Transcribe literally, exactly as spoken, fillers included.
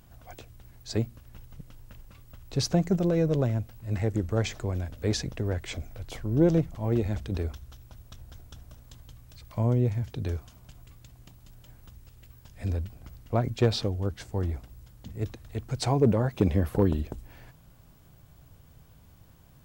Watch. See? Just think of the lay of the land and have your brush go in that basic direction. That's really all you have to do. That's all you have to do. And the black gesso works for you. It, it puts all the dark in here for you.